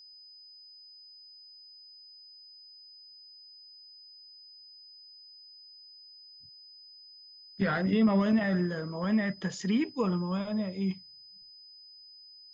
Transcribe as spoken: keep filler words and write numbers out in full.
يعني ايه موانع ال- موانع التسريب ولا موانع ايه؟